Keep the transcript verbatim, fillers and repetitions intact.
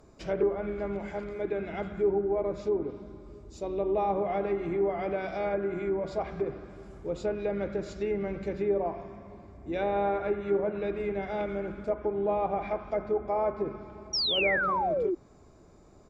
أشهد أن محمدًا عبده ورسوله صلى الله عليه وعلى آله وصحبه وسلم تسليمًا كثيرًا. يا أيها الذين آمنوا اتقوا الله حق تقاته ولا تموتن